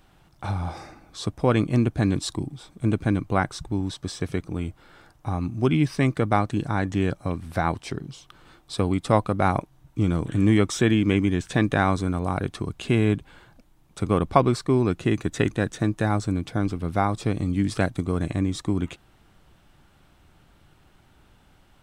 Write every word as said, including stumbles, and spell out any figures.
uh, supporting independent schools, independent black schools specifically. Um, what do you think about the idea of vouchers? So we talk about, you know, in New York City, maybe there's ten thousand allotted to a kid to go to public school. A kid could take that ten thousand in terms of a voucher and use that to go to any school. To